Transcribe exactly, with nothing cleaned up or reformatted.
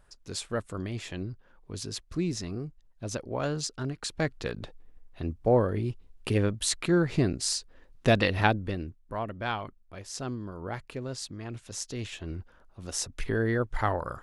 This reformation was as pleasing as it was unexpected, and Borri gave obscure hints that it had been brought about by some miraculous manifestation of a superior power.